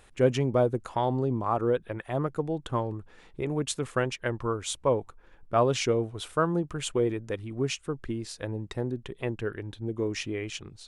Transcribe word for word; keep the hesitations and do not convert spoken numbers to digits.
Judging by the calmly moderate and amicable tone in which the French emperor spoke, Balashëv was firmly persuaded that he wished for peace and intended to enter into negotiations.